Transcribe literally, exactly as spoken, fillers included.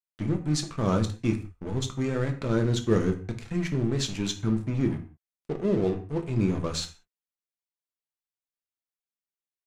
Do not be surprised if, whilst we are at Diana's Grove, occasional messages come for you, for all or any of us.